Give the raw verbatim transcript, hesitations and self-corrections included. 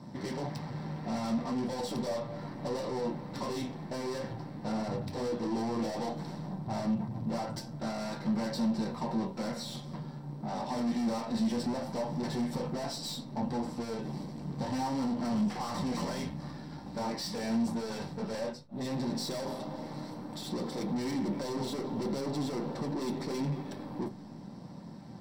people. Um, and we've also got a little cuddy area uh, down at the lower level um, that uh, converts into a couple of berths. Uh, how we do that is you just lift up the two footrests on both the, the helm and, and passenger side. That extends the, the bed. The engine itself just looks like new. The bilges are, the bilges are totally clean.